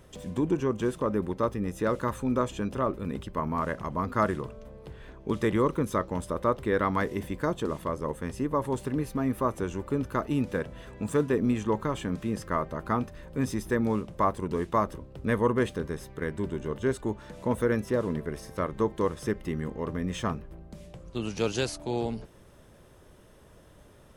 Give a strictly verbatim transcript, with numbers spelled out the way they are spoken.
Dudu Georgescu a debutat inițial ca fundaș central în echipa mare a bancarilor. Ulterior, când s-a constatat că era mai eficace la faza ofensivă, a fost trimis mai în față, jucând ca inter, un fel de mijlocaș împins ca atacant în sistemul patru doi patru. Ne vorbește despre Dudu Georgescu conferențiar universitar doctor Septimiu Ormenișan. Dudu Georgescu